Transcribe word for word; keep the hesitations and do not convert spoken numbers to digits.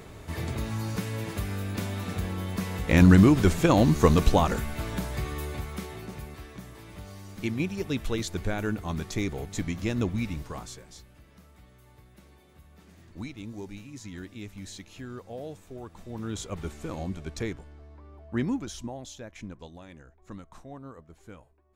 And remove the film from the plotter. Immediately place the pattern on the table to begin the weeding process. Weeding will be easier if you secure all four corners of the film to the table. Remove a small section of the liner from a corner of the film.